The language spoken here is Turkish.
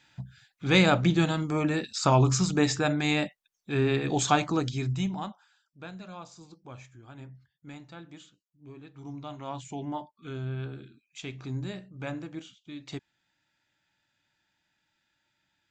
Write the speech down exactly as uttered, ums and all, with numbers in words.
Veya bir dönem böyle sağlıksız beslenmeye, e, o cycle'a girdiğim an bende rahatsızlık başlıyor. Hani mental bir böyle durumdan rahatsız olma e, şeklinde bende bir e, tepki.